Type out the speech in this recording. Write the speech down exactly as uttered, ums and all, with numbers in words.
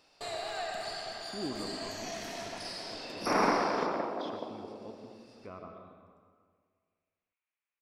Służą trzecim z oków w garach.